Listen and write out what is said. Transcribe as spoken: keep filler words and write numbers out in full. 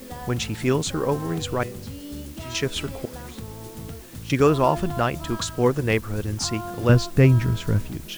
When she feels her ovaries ripen, she shifts her course. She goes off at night to explore the neighborhood and seek a less dangerous refuge.